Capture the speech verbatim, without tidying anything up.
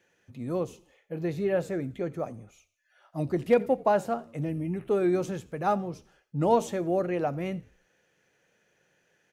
veintidós, es decir, hace veintiocho años. Aunque el tiempo pasa, en el minuto de Dios esperamos, no se borre la mente.